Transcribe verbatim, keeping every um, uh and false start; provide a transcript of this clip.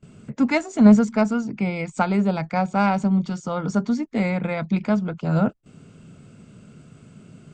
¿Tú qué haces en esos casos que sales de la casa, hace mucho sol? O sea, ¿tú sí te reaplicas bloqueador?